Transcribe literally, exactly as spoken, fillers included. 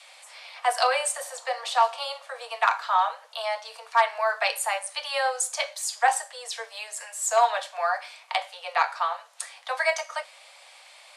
As always, this has been Michelle Kane for vegan dot com, and you can find more bite-sized videos, tips, recipes, reviews, and so much more at vegan dot com. Don't forget to click